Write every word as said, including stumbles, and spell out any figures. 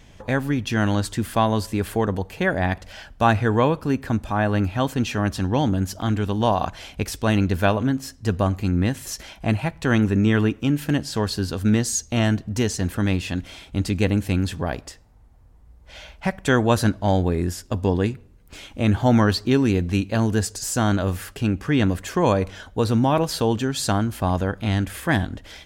Every journalist who follows the Affordable Care Act by heroically compiling health insurance enrollments under the law, explaining developments, debunking myths, and hectoring the nearly infinite sources of mis- and disinformation into getting things right. Hector wasn't always a bully. In Homer's Iliad, the eldest son of King Priam of Troy was a model soldier, son, father, and friend,